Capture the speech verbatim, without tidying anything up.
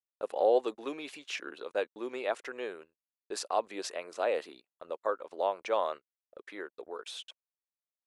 Of all the gloomy features of that gloomy afternoon, this obvious anxiety on the part of Long John appeared the worst.